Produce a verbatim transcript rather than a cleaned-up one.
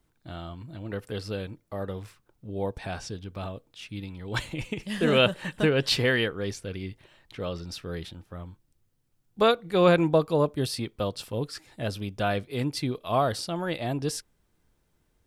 Um, I wonder if there's an Art of War passage about cheating your way through a through a chariot race that he draws inspiration from. But go ahead and buckle up your seatbelts, folks, as we dive into our summary and discussion.